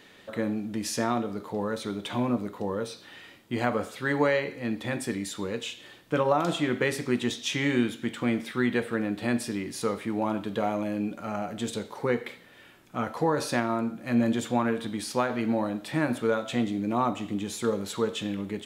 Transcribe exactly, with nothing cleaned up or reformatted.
and the sound of the chorus or the tone of the chorus. You have a three-way intensity switch that allows you to basically just choose between three different intensities. So if you wanted to dial in uh, just a quick uh, chorus sound and then just wanted it to be slightly more intense without changing the knobs, you can just throw the switch and it'll get